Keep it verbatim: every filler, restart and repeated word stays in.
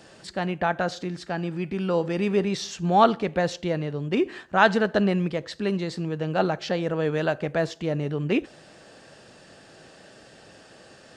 కానీ టాటా స్టీల్స్ కానీ వీటిల్లో వెరీ వెరీ స్మాల్ కెపాసిటీ అనేది ఉంది. రాజరతన్ నేను మీకు ఎక్స్ప్లెయిన్ చేసిన విధంగా లక్ష ఇరవై వేల కెపాసిటీ అనేది ఉంది.